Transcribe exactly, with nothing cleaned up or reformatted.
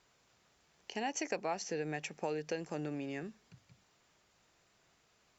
Can I Take A Bus to The Metropolitan Condominium?